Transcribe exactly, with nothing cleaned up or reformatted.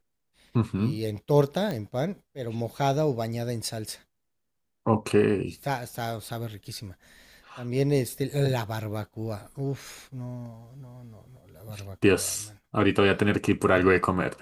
Ujú. y en torta, en pan, pero mojada o bañada en salsa. Ok. Está, está, sabe riquísima. También este, la barbacoa. Uf, no, no, no, no, la barbacoa, Dios, hermano. ahorita voy a tener que ir por algo de comer.